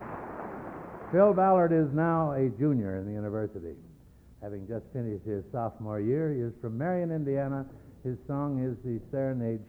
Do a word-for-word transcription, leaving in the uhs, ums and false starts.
Phil Ballard is now a junior in the university. Having just finished his sophomore year, he is from Marion, Indiana. His song is the Serenade